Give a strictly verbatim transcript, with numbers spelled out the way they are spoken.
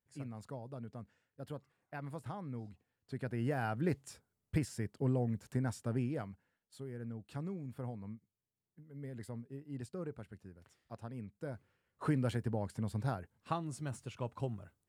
Exakt. Innan skadan, utan jag tror att även fast han nog tycker att det är jävligt pissigt och långt till nästa V M, så är det nog kanon för honom med liksom, i, i det större perspektivet att han inte skyndar sig tillbaka till något sånt här. Hans mästerskap kommer.